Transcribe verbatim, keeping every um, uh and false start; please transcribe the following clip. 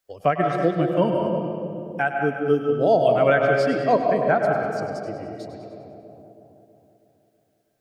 Well, if I could just hold my phone at the, the, the wall and I would actually see, oh, hey, that's what that size T V looks like.